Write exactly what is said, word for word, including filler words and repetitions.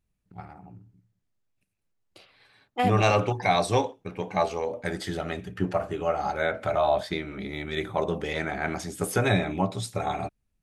Ma Eh non era beh, il tuo caso, il tuo caso è decisamente più particolare, però sì, mi, mi ricordo bene, è una sensazione molto strana.